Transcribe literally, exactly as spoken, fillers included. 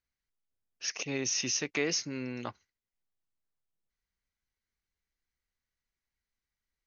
Es que si sé qué es, no.